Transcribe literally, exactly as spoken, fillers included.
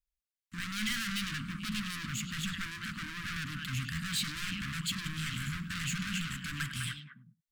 Mañana domingo, Pepe Domingo, su casa Juanito con un dolorito, su casa Semilla por la chimenea, le rompe las uñas o la tomatea.